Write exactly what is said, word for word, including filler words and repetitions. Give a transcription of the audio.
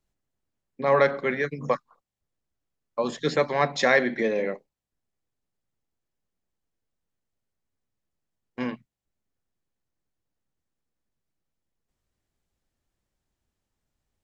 इतना बड़ा एक्वेरियम, और उसके साथ वहाँ चाय भी पिया जाएगा। हम्म।